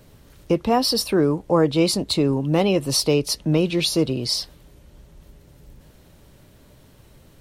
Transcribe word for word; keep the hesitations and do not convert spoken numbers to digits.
It passes through, or adjacent to, many of the state's major cities.